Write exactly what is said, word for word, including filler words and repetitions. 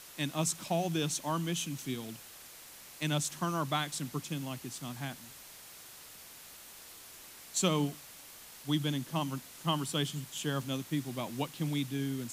and us call this our mission field and us turn our backs and pretend like it's not happening. So we've been in conversations with the sheriff and other people about what can we do, and